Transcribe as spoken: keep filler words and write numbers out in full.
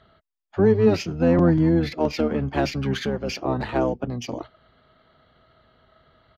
Previous, they were used also in passenger service on Hel Peninsula.